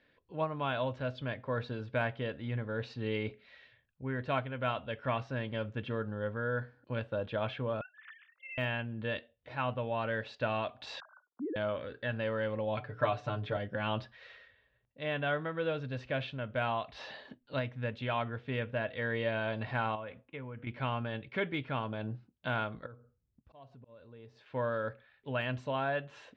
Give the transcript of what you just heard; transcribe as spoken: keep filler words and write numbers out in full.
one of my Old Testament courses back at the university, we were talking about the crossing of the Jordan River with uh, Joshua and how the water stopped, you know, and they were able to walk across on dry ground. And I remember there was a discussion about like the geography of that area and how it, it would be common, it could be common, um, or possible at least, for landslides